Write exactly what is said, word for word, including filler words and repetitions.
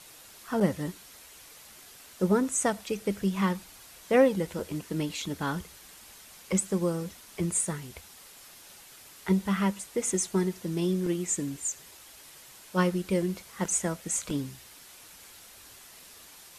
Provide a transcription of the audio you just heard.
However, the one subject that we have very little information about is the world inside. And perhaps this is one of the main reasons why we don't have self-esteem.